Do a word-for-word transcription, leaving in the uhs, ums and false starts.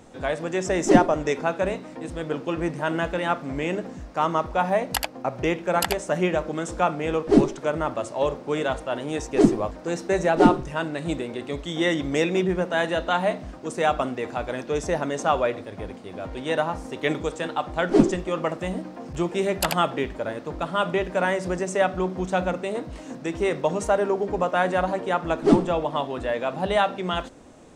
इस वजह से इसे आप अनदेखा करें, इसमें बिल्कुल भी ध्यान ना करें। आप मेन काम आपका है अपडेट करा के सही डॉक्यूमेंट्स का मेल और पोस्ट करना, बस, और कोई रास्ता नहीं है इसके सिवा। तो इस पे ज़्यादा आप ध्यान नहीं देंगे क्योंकि ये मेल में भी बताया जाता है, उसे आप अनदेखा करें, तो इसे हमेशा अवॉइड करके रखिएगा। तो ये रहा सेकंड क्वेश्चन। अब थर्ड क्वेश्चन की ओर बढ़ते हैं, जो कि है कहाँ अपडेट कराएं। तो कहाँ अपडेट कराएं, इस वजह से आप लोग पूछा करते हैं। देखिए, बहुत सारे लोगों को बताया जा रहा है कि आप लखनऊ जाओ, वहाँ हो जाएगा। भले आपकी मार्क्स